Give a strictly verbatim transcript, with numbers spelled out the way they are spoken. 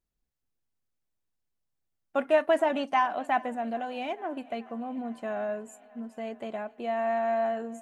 Porque pues ahorita, o sea, pensándolo bien, ahorita hay como muchas, no sé, terapias